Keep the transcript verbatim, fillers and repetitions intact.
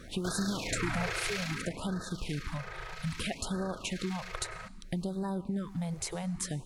She was not without fear of the country people, and kept her orchard locked, and allowed not men to enter.